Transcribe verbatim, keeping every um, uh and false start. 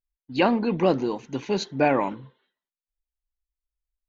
Younger brother of the first Baron.